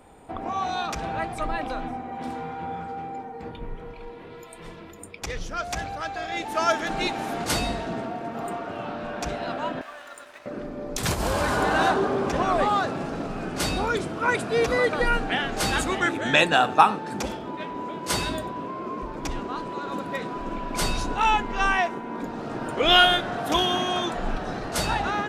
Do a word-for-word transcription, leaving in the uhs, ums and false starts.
Bereit zum Einsatz! Geschossinfanterie zu euren Diensten! Durchbrecht die Linien! Männer wanken! Angreifen! Rückzug!